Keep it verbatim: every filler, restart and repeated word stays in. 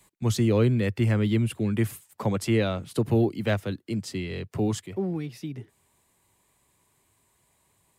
må se i øjnene, at det her med hjemmeskolen, det kommer til at stå på, i hvert fald indtil øh, påske. Uh, ikke sige det.